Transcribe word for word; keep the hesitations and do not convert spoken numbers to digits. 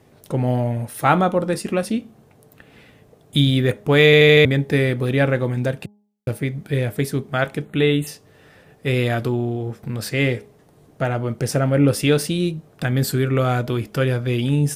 como fama, por decirlo así. Y después también te podría recomendar que a Facebook Marketplace, eh, a tu, no sé, para empezar a moverlo sí o sí, también subirlo a tus historias de Instagram